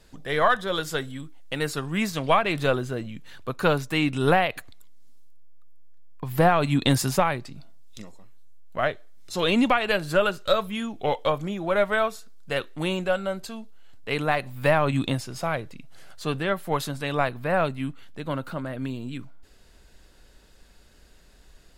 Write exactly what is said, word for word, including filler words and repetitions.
They are jealous of you, and it's a reason why they're jealous of you, because they lack value in society. Okay. Right? So anybody that's jealous of you or of me or whatever else that we ain't done nothing to, they lack value in society. So therefore, since they lack value, they're going to come at me and you.